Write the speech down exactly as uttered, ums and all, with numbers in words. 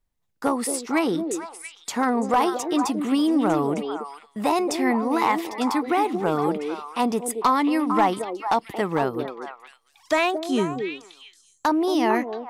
Go straight, turn right into Green Road, then turn left into Red Road, and it's on your right up the road. Thank you. Amir,